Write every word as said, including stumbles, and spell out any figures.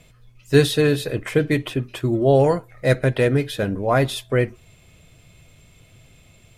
This is attributed to war, epidemics and widespread